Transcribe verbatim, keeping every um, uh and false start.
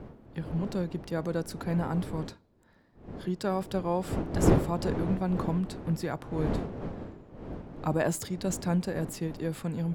Ihre Mutter gibt ihr aber dazu keine Antwort. Rita hofft darauf, dass ihr Vater irgendwann kommt und sie abholt. Aber erst Ritas Tante erzählt ihr von ihrem